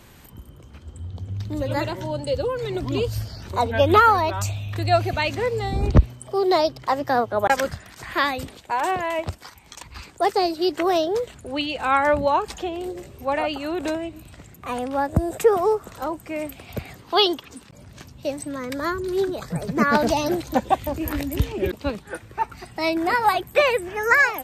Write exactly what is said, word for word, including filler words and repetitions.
मेरा फोन दे दो मैंने प्लीज। Good night. क्योंकि okay bye good night. Good night. अभी कहाँ कहाँ? Hi. Hi. What are you doing? We are walking. What are you doing? I am walking too. Okay. Wink. Here's my mommy. Right now again. Like not like this. Relax.